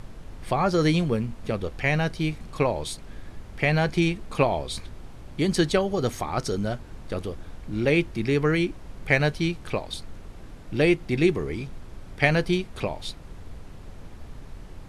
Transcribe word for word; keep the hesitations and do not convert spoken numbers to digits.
罚则的英文叫做 penalty clause。penalty clause， 延迟交货的罚则呢叫做 late delivery penalty clause。late delivery penalty clause。